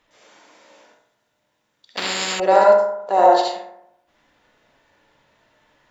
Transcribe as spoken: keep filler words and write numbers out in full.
ленинград дача